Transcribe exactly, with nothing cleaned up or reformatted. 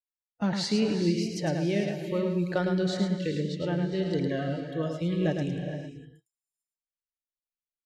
Así Luis Xavier fue ubicándose entre los grandes de la actuación latina.